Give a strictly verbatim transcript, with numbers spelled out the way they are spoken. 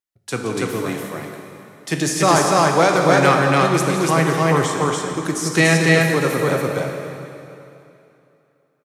To believe, to believe Frank. To decide, to decide whether, whether or not, or not he was the, he was kind, the kind of person, person who could stand at the foot of a bed.